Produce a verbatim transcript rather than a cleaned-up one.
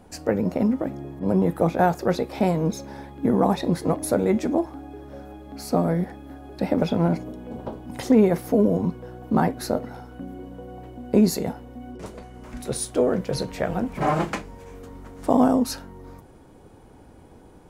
Spreading Canterbury. When you've got arthritic hands, your writing's not so legible, so to have it in a clear form makes it easier. So storage is a challenge. Files.